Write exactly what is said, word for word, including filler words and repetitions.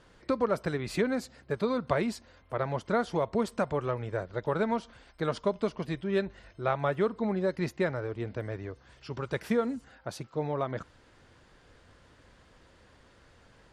por las televisiones de todo el país para mostrar su apuesta por la unidad. Recordemos que los coptos constituyen la mayor comunidad cristiana de Oriente Medio. Su protección, así como la mejor